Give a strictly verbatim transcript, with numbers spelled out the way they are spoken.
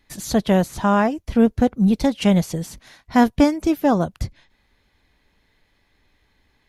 such as high-throughput mutagenesis, have been developed.